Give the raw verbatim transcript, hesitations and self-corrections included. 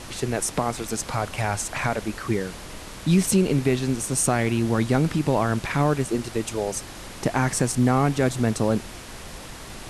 that sponsors this podcast, How to Be Queer. Youth Scene envisions a society where young people are empowered as individuals to access non-judgmental and